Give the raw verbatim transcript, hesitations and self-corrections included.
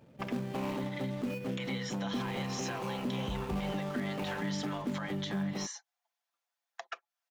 It is the highest selling game in the Gran Turismo franchise.